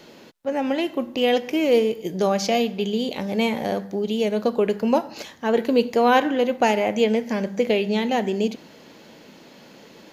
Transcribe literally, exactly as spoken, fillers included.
അപ്പോൾ നമ്മൾ ഈ കുട്ടികൾക്ക് ദോശ, ഇഡ്ഡലി, അങ്ങനെ പൂരി അതൊക്കെ കൊടുക്കുമ്പോൾ അവർക്ക് മിക്കവാറും ഉള്ളൊരു പരാതിയാണ് തണുത്ത് കഴിഞ്ഞാൽ അതിന്